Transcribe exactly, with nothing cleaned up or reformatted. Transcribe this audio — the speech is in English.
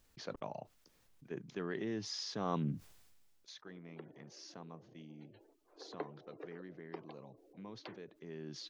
at all. There is some screaming in some of the songs, but very, very little. Most of it is